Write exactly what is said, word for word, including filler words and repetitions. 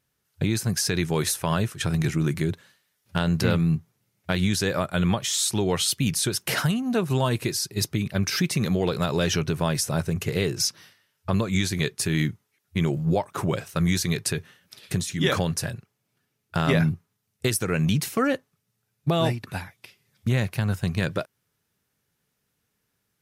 I use, I think, Siri Voice five, which I think is really good. And mm. um, I use it at a much slower speed. So it's kind of like it's it's being, I'm treating it more like that leisure device that I think it is. I'm not using it to, you know, work with. I'm using it to consume yeah. content. Um, yeah. Is there a need for it? Well, laid back. Yeah, kind of thing, yeah. But